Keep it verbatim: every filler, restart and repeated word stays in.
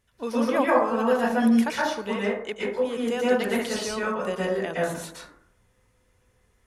Aujourd'hui encore, la famille Crash-Poulet est propriétaire de l'ex-Excelsior Hôtel Ernst.